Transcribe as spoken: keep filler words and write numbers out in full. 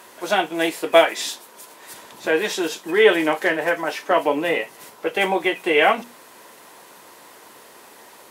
was underneath the base. So this is really not going to have much problem there. But then we'll get down